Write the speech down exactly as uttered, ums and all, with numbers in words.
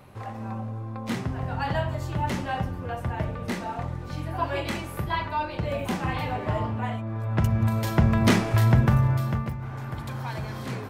I love that she has a nerve to call us daddy as well. She's a fucking slag going this.